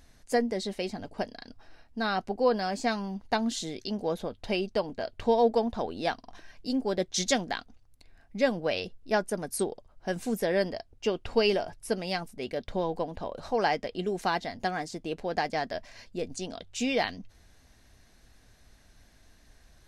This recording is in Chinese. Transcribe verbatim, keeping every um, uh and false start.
真的是非常的困难。那不过呢，像当时英国所推动的脱欧公投一样，英国的执政党认为要这么做，很负责任的就推了这么样子的一个脱欧公投。后来的一路发展当然是跌破大家的眼镜哦，居然